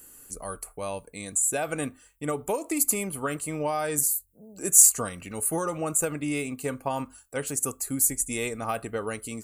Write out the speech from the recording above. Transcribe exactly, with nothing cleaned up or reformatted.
Are twelve and seven, and you know, both these teams ranking wise, it's strange. You know, Ford on one seventy-eight and KenPom, they're actually still two sixty-eight in the hot tip bet rankings.